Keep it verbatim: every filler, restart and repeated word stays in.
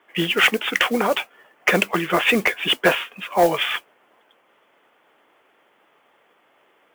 Videoschnitt zu tun hat, kennt Oliver Fink sich bestens aus.